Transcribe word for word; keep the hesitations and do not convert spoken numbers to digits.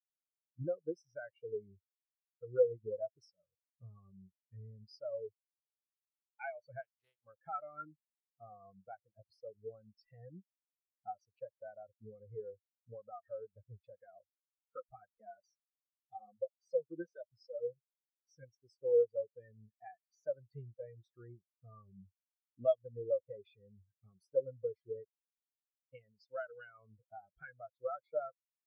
you know, this is actually a really good episode. Um, and so I also had Jake Marcotte on um, back in episode one ten. Uh, so check that out if you want to hear more about her. Definitely check out her podcast. Um, but so for this episode, since the store is open at seventeen Thames Street, um, love the new location. Um, still in Bushwick, and it's right around uh, Pine Box Rock Shop.